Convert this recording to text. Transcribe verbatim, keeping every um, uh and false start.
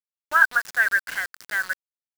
What must I repent, Stanley?